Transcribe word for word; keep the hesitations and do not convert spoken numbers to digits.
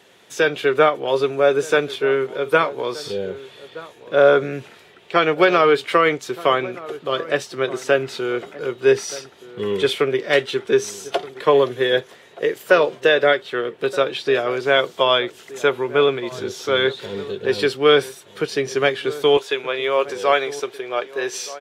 centre of that was and where the centre of, of that was. Yeah. Um, kind of when I was trying to find, like, estimate the centre of this, mm. just from the edge of this column here, it felt dead accurate, but actually I was out by several millimetres, so it's just worth putting some extra thought in when you are designing something like this.